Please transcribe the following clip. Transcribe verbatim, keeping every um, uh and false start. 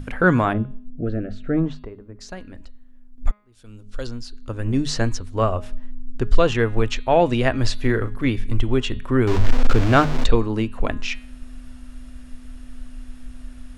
but her mind was in a strange state of excitement, partly from the presence of a new sense of love, the pleasure of which all the atmosphere of grief into which it grew could not totally quench.